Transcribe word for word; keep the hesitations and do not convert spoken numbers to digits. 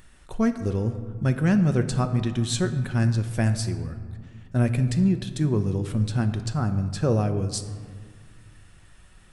Quite little. My grandmother taught me to do certain kinds of fancy work, and I continued to do a little from time to time until I was